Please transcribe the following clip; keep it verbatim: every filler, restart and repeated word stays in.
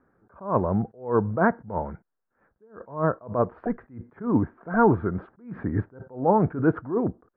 column, or backbone. There are about sixty-two thousand species that belong to this group.